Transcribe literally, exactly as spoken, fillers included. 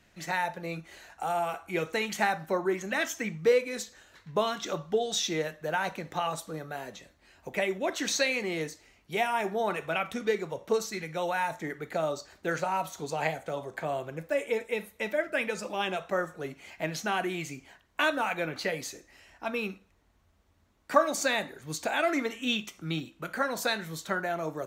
is happening. Uh, you know, things happen for a reason. That's the biggest bunch of bullshit that I can possibly imagine. Okay, what you're saying is, yeah, I want it, but I'm too big of a pussy to go after it because there's obstacles I have to overcome. And if they, if, if, if everything doesn't line up perfectly and it's not easy, I'm not going to chase it. I mean, Colonel Sanders was, t I don't even eat meat, but Colonel Sanders was turned down over a